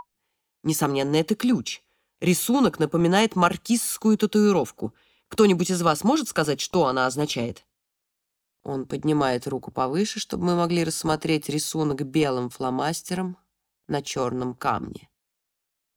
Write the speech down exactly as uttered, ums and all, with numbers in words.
Несомненно, это ключ. Рисунок напоминает маркизскую татуировку. Кто-нибудь из вас может сказать, что она означает? Он поднимает руку повыше, чтобы мы могли рассмотреть рисунок белым фломастером на черном камне.